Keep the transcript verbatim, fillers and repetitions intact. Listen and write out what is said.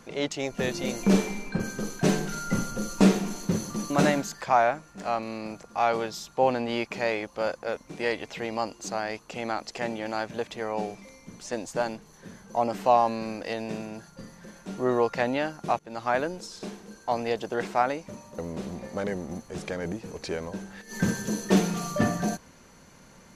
eighteen thirteen. My name's Kaya. Um, I was born in the U K, but at the age of three months I came out to Kenya, and I've lived here all since then, on a farm in rural Kenya, up in the highlands, on the edge of the Rift Valley. Um, my name is Kennedy Otieno.